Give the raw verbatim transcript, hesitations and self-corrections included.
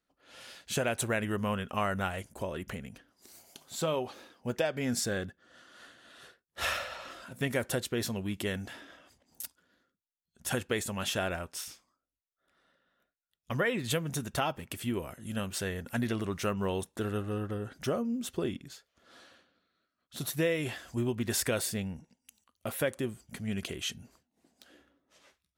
Shout out to Randy Ramon and R and I Quality Painting. So with that being said, I think I've touched base on the weekend, touched base on my shout outs. I'm ready to jump into the topic if you are. You know what I'm saying? I need a little drum roll. Drums, please. So today we will be discussing effective communication.